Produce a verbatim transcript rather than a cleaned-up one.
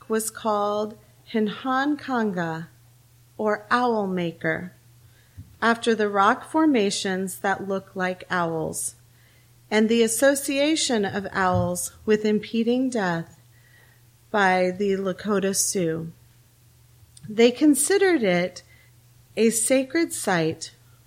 was called Hinhankanga, or Owl Maker, after the rock formations that look like owls, and the association of owls with impeding death by the Lakota Sioux. They considered it a sacred site